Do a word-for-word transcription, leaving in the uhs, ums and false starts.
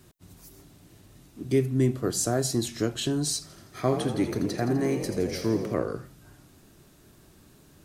Give me precise instructions how to decontaminate the trooper.